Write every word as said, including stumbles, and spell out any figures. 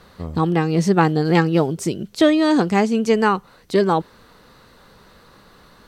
嗯、然后我们两个也是把能量用尽，就因为很开心见到就是老